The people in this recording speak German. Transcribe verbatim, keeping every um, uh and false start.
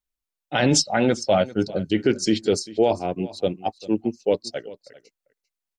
Einst angezweifelt entwickelt sich das Vorhaben zu einem absoluten Vorzeigeprojekt.